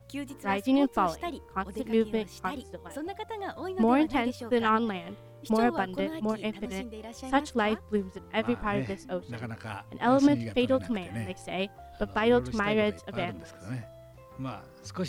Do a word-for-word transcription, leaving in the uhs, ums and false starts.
休日はスポーツをしたり、お出かけをしたり、そんな方が多いのではないでしょうか。More abundant, more infinite, such life blooms in every part of this ocean. An element fatal to man, they say, but vital to myriads of animals.